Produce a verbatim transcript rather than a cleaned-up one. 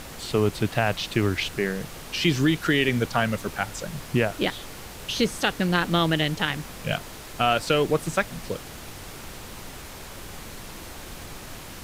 So it's attached to her spirit. She's recreating the time of her passing. Yeah. Yeah. She's stuck in that moment in time. Yeah. Uh, so what's the second flip?